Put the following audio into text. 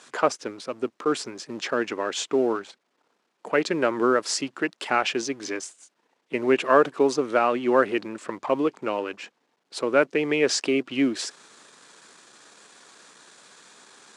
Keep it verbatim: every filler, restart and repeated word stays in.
customs of the persons in charge of our stores. Quite a number of secret caches exists, in which articles of value are hidden from public knowledge, so that they may escape use